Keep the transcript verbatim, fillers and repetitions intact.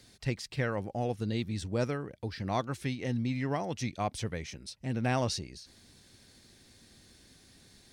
takes care of all of the Navy's weather, oceanography, and meteorology observations and analyses.